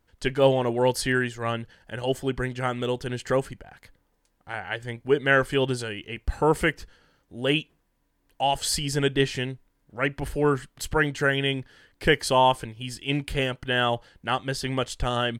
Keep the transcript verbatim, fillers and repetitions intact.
to go on a World Series run and hopefully bring John Middleton his trophy back. I, I think Whit Merrifield is a, a perfect late off-season addition right before spring training kicks off, and he's in camp now, not missing much time.